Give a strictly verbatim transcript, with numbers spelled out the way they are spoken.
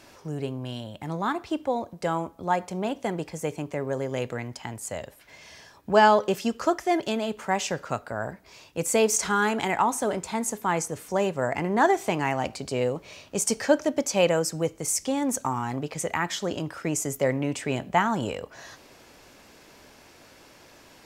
fluting me. And a lot of people don't like to make them because they think they're really labor intensive. Well, if you cook them in a pressure cooker, it saves time and it also intensifies the flavor. And another thing I like to do is to cook the potatoes with the skins on because it actually increases their nutrient value.